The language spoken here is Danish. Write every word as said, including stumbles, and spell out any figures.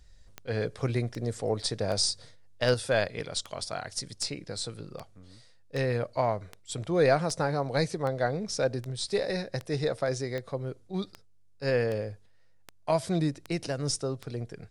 øh, på LinkedIn i forhold til deres adfærd eller skråstreg aktivitet og så videre. Mm. Øh, og som du og jeg har snakket om rigtig mange gange, så er det et mysterie, at det her faktisk ikke er kommet ud øh, offentligt et eller andet sted på LinkedIn.